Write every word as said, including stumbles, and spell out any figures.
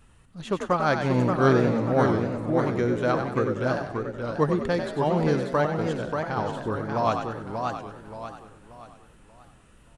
I shall try again early in the morning, before he goes out, goes out, where he takes only his breakfast at the house where he lodges.